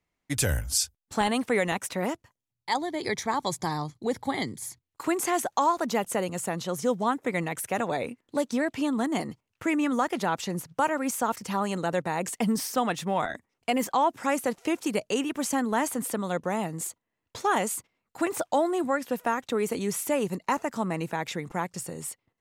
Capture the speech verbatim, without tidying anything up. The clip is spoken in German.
Returns. Planning for your next trip? Elevate your travel style with Quince. Quince has all the jet-setting essentials you'll want for your next getaway, like European linen, premium luggage options, buttery soft Italian leather bags, and so much more. And is all priced at fifty to eighty percent less than similar brands. Plus, Quince only works with factories that use safe and ethical manufacturing practices.